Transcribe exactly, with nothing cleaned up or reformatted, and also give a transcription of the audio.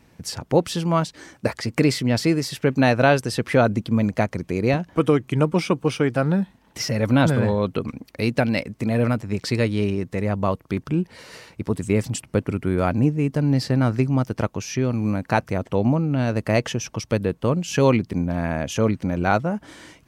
τις απόψεις μας. Εντάξει, η κρίση μιας είδησης πρέπει να εδράζεται σε πιο αντικειμενικά κριτήρια. Το κοινό πόσο, πόσο ήτανε? Της έρευνας, ναι, το, το, ήταν, την έρευνα τη διεξήγαγε η εταιρεία About People υπό τη διεύθυνση του Πέτρου του Ιωαννίδη. Ήταν σε ένα δείγμα τετρακοσίων κάτι ατόμων, δεκαέξι έως είκοσι πέντε ετών, σε όλη την, σε όλη την Ελλάδα.